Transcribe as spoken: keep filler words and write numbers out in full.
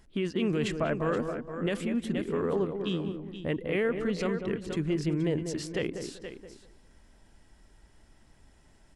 He is English by birth, nephew to the Earl of E, and heir presumptive to his immense estates.